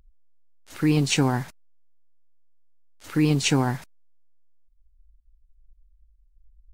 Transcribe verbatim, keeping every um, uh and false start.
Pre-insure. Pre-insure.